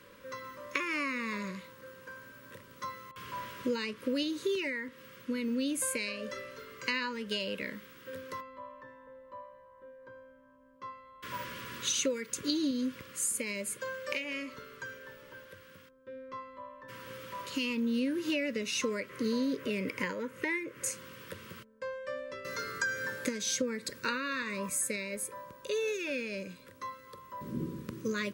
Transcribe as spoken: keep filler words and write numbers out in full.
Ah. Like we hear when we say alligator. Short E says eh. Can you hear the short E in elephant? The short I says eh. Like